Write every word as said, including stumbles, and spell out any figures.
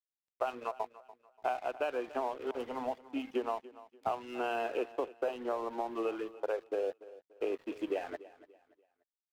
vanno a, a dare diciamo, un ossigeno a un, e sostegno al mondo delle imprese eh, siciliane.